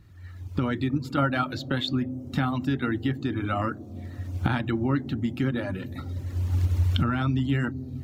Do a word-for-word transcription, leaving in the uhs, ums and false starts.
Though I didn't start out especially talented or gifted at art, I had to work to be good at it. Around the year